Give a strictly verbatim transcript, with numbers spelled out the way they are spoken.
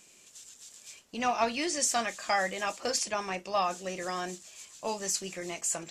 You know, I'll use this on a card, and I'll post it on my blog later on, oh, this week or next sometime.